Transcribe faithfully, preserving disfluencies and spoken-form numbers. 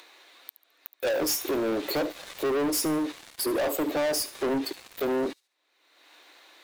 Er ist in den Cape-Provinzen Südafrikas und in